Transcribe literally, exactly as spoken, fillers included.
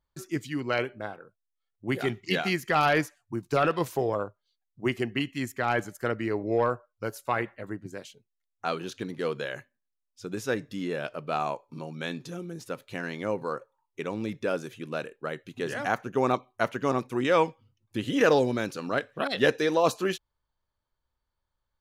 if you let it matter. We yeah, can beat yeah. these guys. We've done it before. We can beat these guys. It's going to be a war. Let's fight every possession. I was just going to go there. So this idea about momentum and stuff carrying over, it only does if you let it, right? Because yeah. after going up, after going up three oh, the Heat had a little momentum, right? Right. Yet they lost three.